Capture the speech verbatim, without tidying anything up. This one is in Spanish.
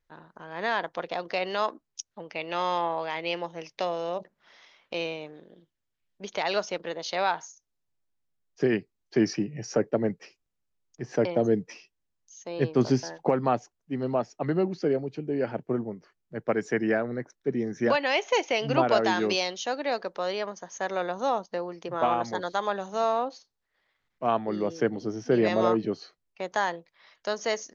a, a ganar, porque aunque no, aunque no ganemos del todo, em, viste, algo siempre te llevas. Sí, sí, sí, exactamente, Es- exactamente. sí, Entonces, total. ¿cuál más? Dime más. A mí me gustaría mucho el de viajar por el mundo. Me parecería una experiencia Bueno, ese es en grupo maravillosa. también. Yo creo que podríamos hacerlo los dos de última. Nos Vamos, anotamos los dos vamos, lo hacemos. y, Ese y sería vemos maravilloso. qué tal. Entonces,